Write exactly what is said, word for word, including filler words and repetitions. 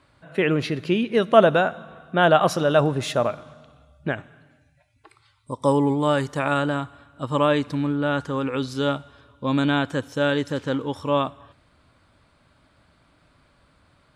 فعل شركي إذ طلب ما لا أصل له في الشرع. نعم. وقول الله تعالى: أفرأيتم اللات والعزى ومناة الثالثة الأخرى